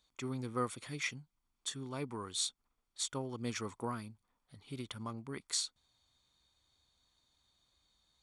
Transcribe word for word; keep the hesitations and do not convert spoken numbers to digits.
During the verification, two labourers stole a measure of grain and hid it among bricks.